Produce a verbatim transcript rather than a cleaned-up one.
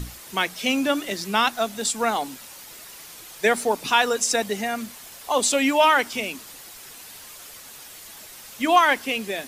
My kingdom is not of this realm. Therefore Pilate said to him, oh, so you are a king. You are a king then.